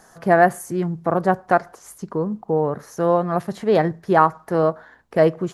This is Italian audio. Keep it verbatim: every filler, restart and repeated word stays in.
che avessi un progetto artistico in corso, non lo facevi al piatto che hai cui